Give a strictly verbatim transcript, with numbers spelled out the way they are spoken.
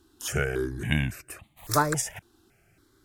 Zellen hilft. Weiß.